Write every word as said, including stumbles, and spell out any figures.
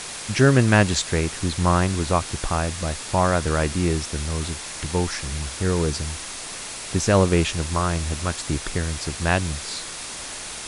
The German magistrate, whose mind was occupied by far other ideas than those of devotion and heroism, this elevation of mind had much the appearance of madness.